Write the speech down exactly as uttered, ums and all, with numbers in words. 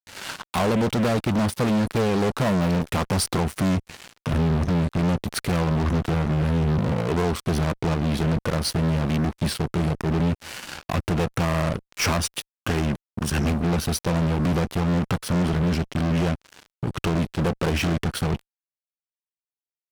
alebo teda aj keď nastali nejaké lokálne katastrofy, možno klimatické, ale možno teda obrovské záplavy, zemetrasenia, výbuchy sopek a podobne, a teda tá časť tej zemegule sa stala neobyvateľnou, tak samozrejme, že tí ľudia, ktorí teda prežili, tak sa